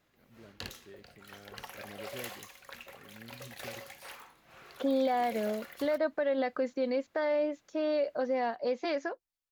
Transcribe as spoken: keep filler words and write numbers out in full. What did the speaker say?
Blancaste, ¿qué más? Armando Gallo. Hay mil cartas. Claro, claro, pero la cuestión esta es que, o sea, es eso.